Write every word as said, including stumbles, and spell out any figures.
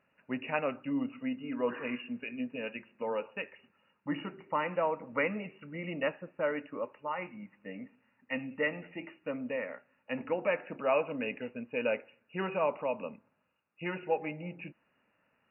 We cannot do three D rotations in Internet Explorer six. We should find out when it's really necessary to apply these things and then fix them there. And go back to browser makers and say, like, here's our problem. Here's what we need to do.